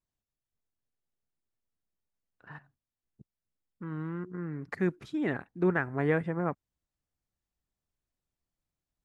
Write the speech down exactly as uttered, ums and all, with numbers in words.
อืมอืมคือพี่น่ะดูหนังมาเยอะใช่ไหมแบบ